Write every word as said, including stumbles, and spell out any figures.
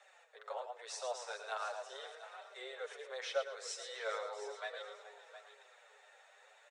une grande puissance narrative, et le film échappe aussi euh, aux manies.